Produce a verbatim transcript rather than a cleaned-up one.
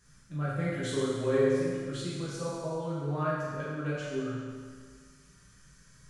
In my fainter sort of way, I seem to perceive myself following the lines of Edward Etchewer.